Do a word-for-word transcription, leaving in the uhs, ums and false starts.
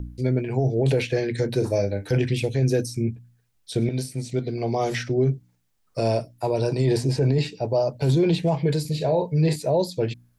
wenn man den hoch runterstellen könnte, weil dann könnte ich mich auch hinsetzen, zumindest mit einem normalen Stuhl. Äh, aber dann, nee, das ist er nicht. Aber persönlich macht mir das nicht au nichts aus, weil ich